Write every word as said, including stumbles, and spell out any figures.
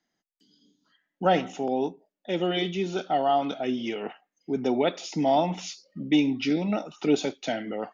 Rainfall averages around a year, with the wettest months being June through September.